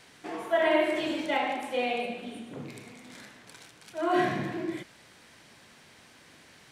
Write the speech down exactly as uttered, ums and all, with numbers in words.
But I was too distracted staring at Pete. Oh.